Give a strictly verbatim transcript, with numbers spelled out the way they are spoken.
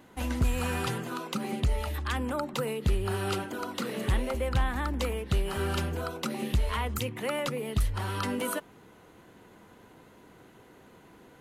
I know where they under the handed I declare it.